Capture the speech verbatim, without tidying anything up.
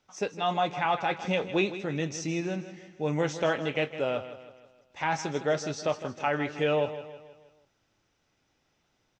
sitting on my couch. I can't wait for mid-season when we're starting to get the passive-aggressive stuff from Tyreek Hill.